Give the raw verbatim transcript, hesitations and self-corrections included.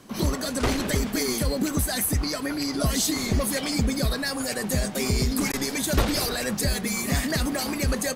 ตัวละกันจะมีมันตีปีเขาว่าเพื่อนกูสักสิบไม่ยอมไม่มีรอยฉีกมาเฟียไม่ยิงไม่หยอกแต่หน้ามึงอาจจะเจอตีนคุยดีๆไม่ชอบแต่พี่ออกแล้วจะเจอดีนะหน้าพวกน้องไม่เนี่ยมาเจอ